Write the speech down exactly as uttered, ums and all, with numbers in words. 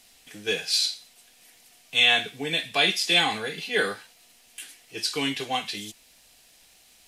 this. And when it bites down right here, it's going to want to